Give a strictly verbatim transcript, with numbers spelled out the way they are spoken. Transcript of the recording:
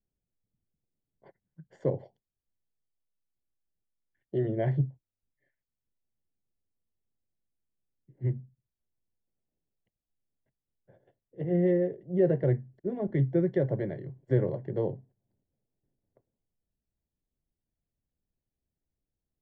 そう。意味ない。うんえー、いや、だから、うまくいったときは食べないよ。ゼロだけど、